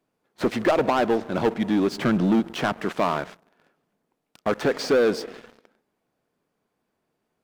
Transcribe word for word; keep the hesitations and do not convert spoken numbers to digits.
So if you've got a Bible, and I hope you do, let's turn to Luke chapter five. Our text says,